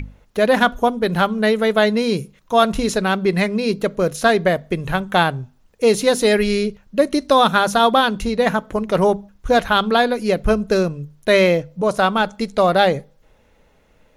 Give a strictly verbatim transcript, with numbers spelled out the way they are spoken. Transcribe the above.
จะได้รับความเป็นธรรมในไวๆนี้ก่อนที่สนามบินแห่งนี้จะเปิดใช้แบบเป็นทางการเอเชียเสรีได้ติดต่อหาชาวบ้านที่ได้รับผลกระทบเพื่อถามรายละเอียดเพิ่มเติมแต่บ่สามารถติดต่อได้